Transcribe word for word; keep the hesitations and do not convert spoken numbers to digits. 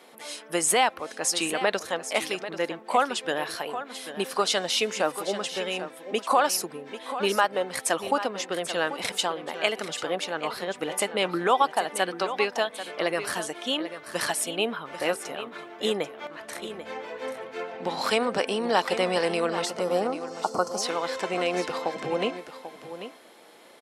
וזה הפודקאסט שילמד אתכם איך להתמודד עם כל משברי החיים. נפגוש אנשים שעברו משברים מכל הסוגים. נלמד מהם איך צלחו את המשברים שלהם, איך אפשר לנהל את המשברים שלנו אחרת ולצאת מהם לא רק על הצד הטוב ביותר, אלא גם חזקים וחסינים הרבה יותר. הנה, מתחיל. ברוכים הבאים לאקדמיה לניהול משברים, הפודקאסט של עורכת הדין נעימי בכור ברוני.